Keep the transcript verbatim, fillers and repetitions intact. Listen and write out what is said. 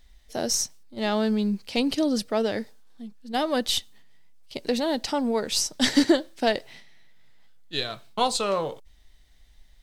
with us. You know, I mean, Cain killed his brother. Like, there's not much, there's not a ton worse. But yeah. Also,